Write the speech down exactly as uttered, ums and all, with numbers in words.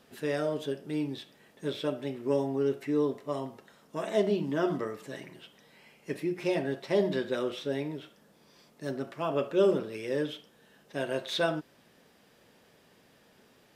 fails, it means there's something wrong with a fuel pump or any number of things. If you can't attend to those things, then the probability is that at some